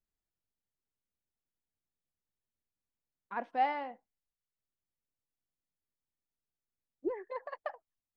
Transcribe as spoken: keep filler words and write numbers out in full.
عارفاه.